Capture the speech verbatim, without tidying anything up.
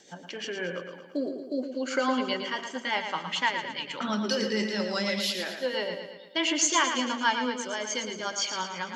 呃，就是护护肤霜里面它自带防晒的那种。嗯，对对对，我也是。对，但是夏天的话，因为紫外线比较强，然后